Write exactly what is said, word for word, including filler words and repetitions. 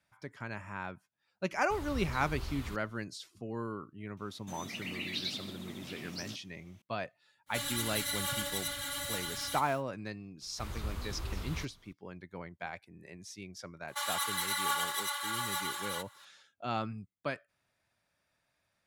to kind of have, like, I don't really have a huge reverence for Universal monster movies or some of the movies that you're mentioning, but I do like when people play with style, and then something like this can interest people into going back and, and seeing some of that stuff, and maybe it won't work for you, maybe it will. Um, but